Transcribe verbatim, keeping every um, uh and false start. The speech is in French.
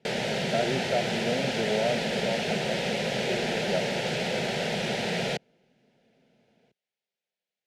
Paris Charbillon, zéro un, six cent cinquante.